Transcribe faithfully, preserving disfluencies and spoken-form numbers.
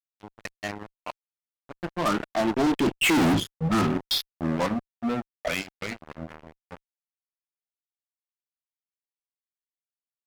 And I'm going to choose this one minus pi by one minus